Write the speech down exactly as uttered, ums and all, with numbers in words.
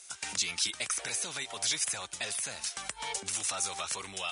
Dzięki ekspresowej odżywce od L C F. Dwufazowa formuła